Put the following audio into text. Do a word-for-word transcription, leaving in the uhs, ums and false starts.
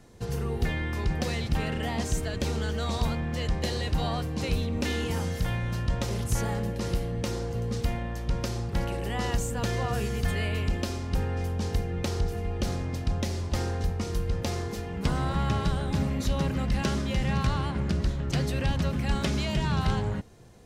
Trucco quel che resta di una notte, delle volte il mia, per sempre. Quel che resta poi di te. Ma un giorno cambierà, ti ha giurato cambierà.